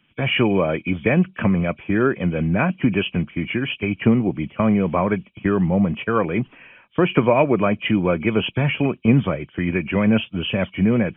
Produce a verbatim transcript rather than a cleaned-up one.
special uh, event coming up here in the not-too-distant future. Stay tuned. We'll be telling you about it here momentarily. First of all, we'd like to uh, give a special invite for you to join us this afternoon at